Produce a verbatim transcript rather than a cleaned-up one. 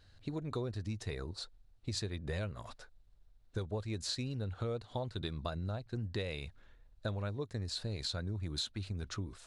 He wouldn't go into details. He said he dare not. That what he had seen and heard haunted him by night and day, and when I looked in his face, I knew he was speaking the truth.